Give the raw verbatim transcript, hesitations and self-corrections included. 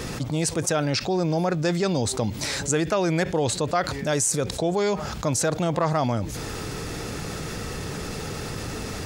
Спеціальної школи номер дев'яносто. Завітали не просто так, а й з святковою концертною програмою.